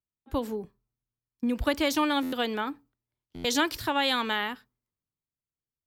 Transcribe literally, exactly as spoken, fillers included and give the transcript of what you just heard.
pour vous. Nous protégeons l'environnement, les gens qui travaillent en mer,